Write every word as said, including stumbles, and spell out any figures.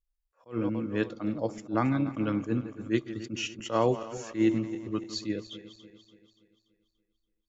Pollen wird an oft langen und im Wind beweglichen Staubfäden produziert.